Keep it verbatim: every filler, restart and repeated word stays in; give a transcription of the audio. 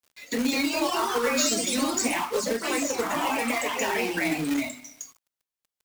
The Manual Operations Fuel Tank was replaced with an automatic diaphragm unit.